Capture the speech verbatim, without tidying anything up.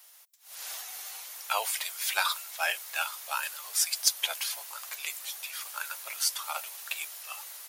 Auf dem flachen Walmdach war eine Aussichtsplattform angelegt, die von einer Balustrade umgeben war.